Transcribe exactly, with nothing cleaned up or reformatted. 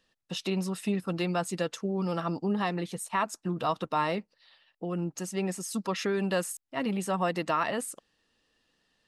verstehen so viel von dem, was sie da tun und haben unheimliches Herzblut auch dabei. Und deswegen ist es super schön, dass ja die Lisa heute da ist.